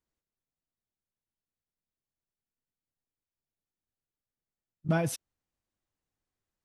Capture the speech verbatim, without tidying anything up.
Bah,